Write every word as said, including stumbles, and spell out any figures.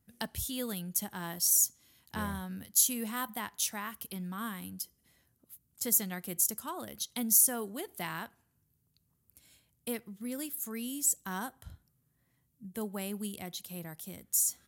appealing to us um, yeah. to have that track in mind to send our kids to college. And so with that, it really frees up the way we educate our kids.